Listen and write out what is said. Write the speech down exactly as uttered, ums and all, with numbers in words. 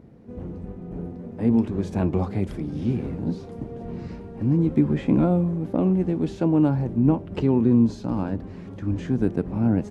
Able to withstand blockade for years. And then you'd be wishing, oh, if only there was someone I had not killed inside to ensure that the pirates